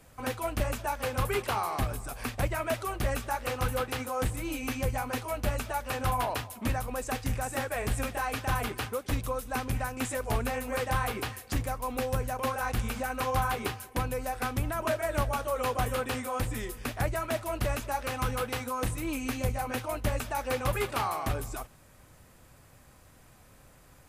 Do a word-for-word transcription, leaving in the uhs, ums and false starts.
Me contesta que no because ella me contesta que no, yo digo sí, ella me contesta que no. Mira como esa chica se ve en su tai tai, los chicos la miran y se ponen red eye. Chica como ella por aquí ya no hay, cuando ella camina mueve los cuatro lobas, yo digo sí. Ella me contesta que no, yo digo sí, ella me contesta que no because